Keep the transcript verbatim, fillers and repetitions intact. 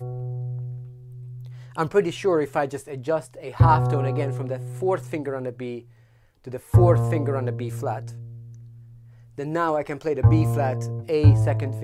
I'm pretty sure if I just adjust a half tone again from the fourth finger on the B to the fourth finger on the B flat, then now I can play the B flat, A second